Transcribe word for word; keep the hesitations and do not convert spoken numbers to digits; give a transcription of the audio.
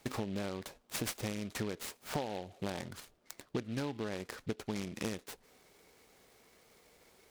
musical note sustained to its full length, with no break between it